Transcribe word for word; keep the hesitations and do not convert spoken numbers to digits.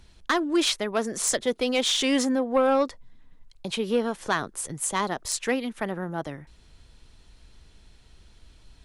I wish there wasn't such a thing as shoes in the world." And she gave a flounce and sat up straight in front of her mother.